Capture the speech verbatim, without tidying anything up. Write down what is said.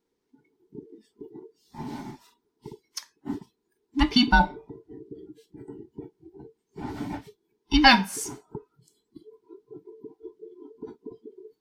The people. Events.